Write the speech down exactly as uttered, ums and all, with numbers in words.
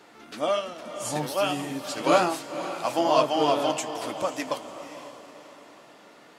Ouais, c'est vrai, c'est vrai. Avant, avant, avant, tu pouvais pas débarquer.